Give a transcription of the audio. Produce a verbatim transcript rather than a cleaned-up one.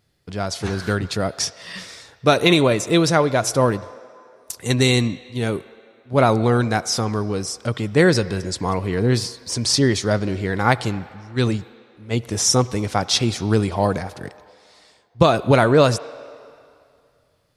Apologize for those dirty trucks. But anyways, it was how we got started. And then, you know, what I learned that summer was, okay, there's a business model here. There's some serious revenue here, and I can really make this something if I chase really hard after it. But what I realized